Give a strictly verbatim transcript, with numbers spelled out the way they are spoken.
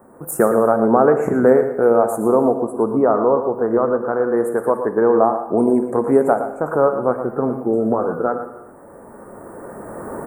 a unor animale și le asigurăm o custodie a lor pe o perioadă în care le este foarte greu la unii proprietari. Așa că vă așteptăm cu mare drag